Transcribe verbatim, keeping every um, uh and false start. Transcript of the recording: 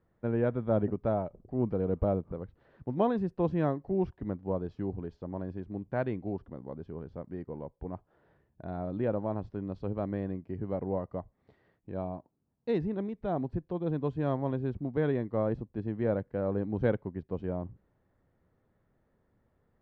Eli jätetään niinku tää kuuntelijoiden päätettäväksi. Mut mä olin siis tosiaan kuusikymmenvuotisjuhlissa. Mä olin siis mun tädin kuusikymmenvuotisjuhlissa viikonloppuna. Ää, Liedon vanhassa linnassa on hyvä meininki, hyvä ruoka. Ja ei siinä mitään, mut sit totesin tosiaan, mä olin siis mun veljen kanssa, istuttiin siinä vierekkäin ja oli mun serkkukin tosiaan